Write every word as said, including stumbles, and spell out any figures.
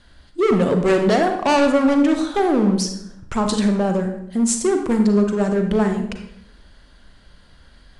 "You know Brenda, Oliver Wendell Holmes," prompted her mother, and still Brenda looked rather blank.